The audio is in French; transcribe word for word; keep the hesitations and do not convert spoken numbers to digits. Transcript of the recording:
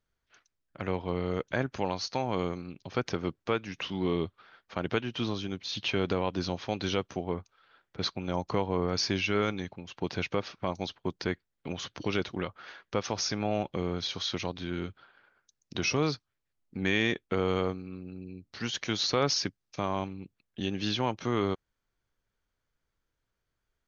Alors euh, elle, pour l'instant, euh, en fait, elle veut pas du tout. euh, Enfin, elle est pas du tout dans une optique euh, d'avoir des enfants déjà pour euh, parce qu'on est encore euh, assez jeune et qu'on se protège pas. Enfin, qu'on se protège, on se projette. Oula, pas forcément euh, sur ce genre de de choses. Mais euh, plus que ça, c'est. Enfin, il y a une vision un peu. euh,